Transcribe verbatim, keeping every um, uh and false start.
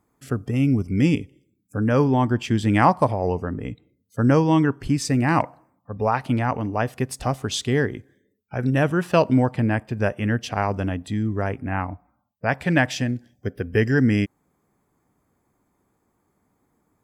for being with me, for no longer choosing alcohol over me, for no longer piecing out or blacking out when life gets tough or scary. I've never felt more connected to that inner child than I do right now. That connection with the bigger me